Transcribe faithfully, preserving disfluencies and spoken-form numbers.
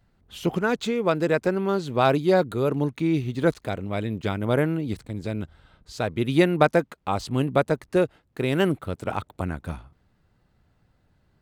سُکھنا چھِ ونٛدٕ رٮ۪تن منٛز واریٛاہ غٲر مُلکی ہجرت کرن والٮ۪ن جانورن یِتھ کٔنۍ زَن سائبیرین بطخ، آسمٲنۍ بطخ تہٕ کرٛینَن خٲطرٕ اکھ پناہ گاہ۔